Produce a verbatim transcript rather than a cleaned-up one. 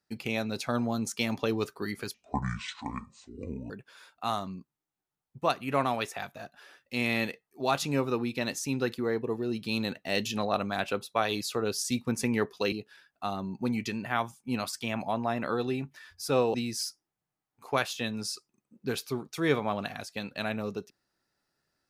you can. The turn one scam play with Grief is pretty straightforward. Um, but you don't always have that. And watching over the weekend, it seemed like you were able to really gain an edge in a lot of matchups by sort of sequencing your play um, when you didn't have, you know, scam online early. So these questions, there's th- three of them I want to ask, and, and I know that